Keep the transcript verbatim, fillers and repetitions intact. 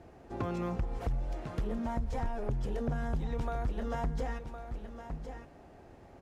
Oh no. Kilimanjaro, Kilimanjaro, Kilimanjaro, Kilimanjaro.